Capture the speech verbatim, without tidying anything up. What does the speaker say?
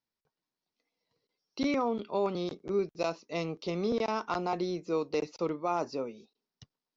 Tion oni uzas en kemia analizo de solvaĵoj.